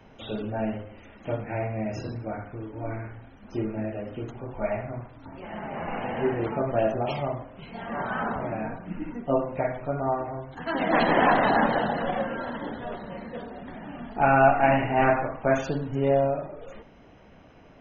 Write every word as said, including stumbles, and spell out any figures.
Sự này trong hai ngày sinh hoạt vừa qua, chiều nay đại chúng có khỏe không? Dạ. Quý vị có mệt lắm không? Dạ. Ôm căng có no không? uh, I have a question here.